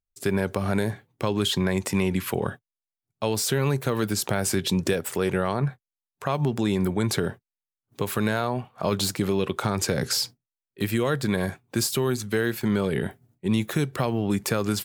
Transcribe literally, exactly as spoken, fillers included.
Nebahane, published in nineteen eighty-four. I will certainly cover this passage in depth later on, probably in the winter, but for now, I'll just give a little context. If you are Dene, this story is very familiar, and you could probably tell this